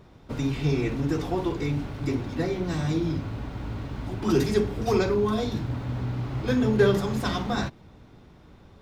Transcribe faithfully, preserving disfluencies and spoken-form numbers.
อุบัติเหตุมึงจะโทษตัวเองอย่างนี้ได้ยังไงกูเบื่อที่จะพูดแล้วด้วยเรื่องเดิมๆซ้ำๆอ่ะ